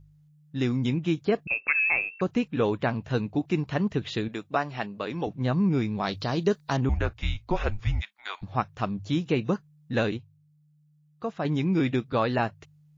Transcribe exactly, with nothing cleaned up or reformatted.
Liệu những ghi chép có tiết lộ rằng thần của Kinh Thánh thực sự được ban hành bởi một nhóm người ngoài trái đất Anunnaki có hành vi nghịch ngợm hoặc thậm chí gây bất lợi? Có phải những người được gọi là